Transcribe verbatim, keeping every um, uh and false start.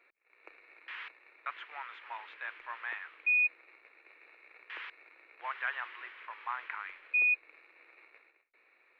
That's one small step for man, one giant leap for mankind.